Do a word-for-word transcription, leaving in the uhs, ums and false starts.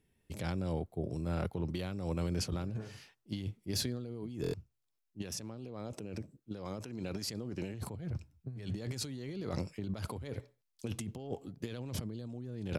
mexicana o con una colombiana o una venezolana. Uh-huh. Y, y eso yo no le veo vida. Y a ese man le van a tener, le van a terminar diciendo que tiene que escoger. Uh-huh. Y el día que eso llegue, le van, él va a escoger. El tipo era una familia muy adinerada.